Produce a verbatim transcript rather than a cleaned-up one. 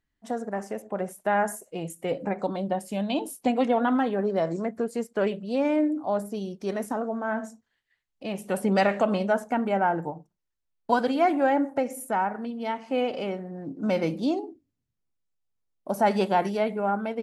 Muchas gracias por estas este, recomendaciones. Tengo ya una mayor idea. Dime tú si estoy bien o si tienes algo más, esto, si me recomiendas cambiar algo. ¿Podría yo empezar mi viaje en Medellín? O sea, ¿llegaría yo a Medellín